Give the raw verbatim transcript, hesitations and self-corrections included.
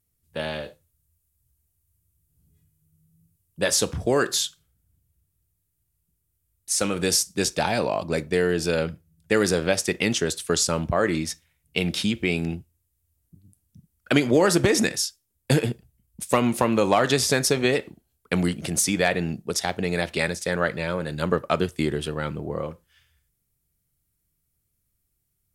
that that supports some of this this dialogue. Like there is a there is a vested interest for some parties in keeping. I mean, war is a business from from the largest sense of it, and we can see that in what's happening in Afghanistan right now and a number of other theaters around the world.